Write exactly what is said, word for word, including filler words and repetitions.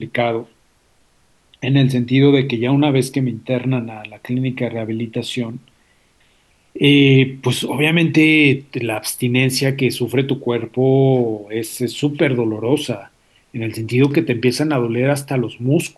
complicado, en el sentido de que ya una vez que me internan a la clínica de rehabilitación, eh, pues obviamente la abstinencia que sufre tu cuerpo es es súper dolorosa, en el sentido que te empiezan a doler hasta los músculos